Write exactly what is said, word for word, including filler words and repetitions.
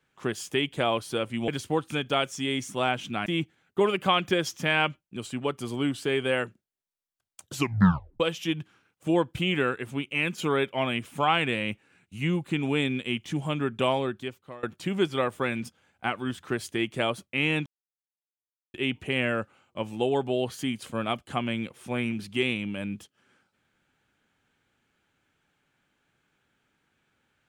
Chris Steakhouse. Uh, if you want to sportsnet.ca slash ninety, go to the contest tab. You'll see what does Lou say there. So, question for Peter. If we answer it on a Friday, you can win a two hundred dollars gift card to visit our friends at Ruth's Chris Steakhouse and a pair of lower bowl seats for an upcoming Flames game. And